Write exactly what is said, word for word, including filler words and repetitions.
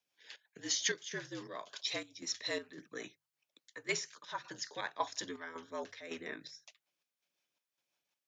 and the structure of the rock changes permanently, and this happens quite often around volcanoes.